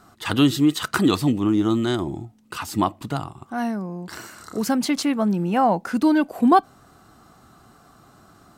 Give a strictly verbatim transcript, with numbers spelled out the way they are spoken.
자존심이 착한 여성분을 잃었네요. 가슴 아프다. 아유, 오삼칠칠 번님이요. 그 돈을 고맙